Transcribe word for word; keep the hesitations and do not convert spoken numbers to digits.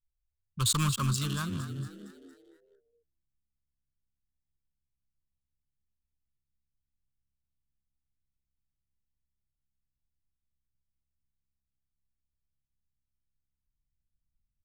بس هم مش امازيغ يعني ولا إيه؟